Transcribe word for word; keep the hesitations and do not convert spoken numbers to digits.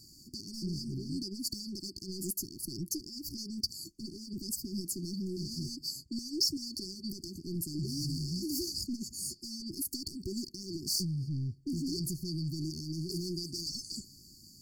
Ich stand direkt alles zu öffnen, zu aufregend, um irgendwas vorher zu machen. Manchmal glauben wir doch unseren Wirklich. Ähm, es geht um Billie Eilish. Mhm. Die ganze Folge um Billie Eilish. Oh mein Gott,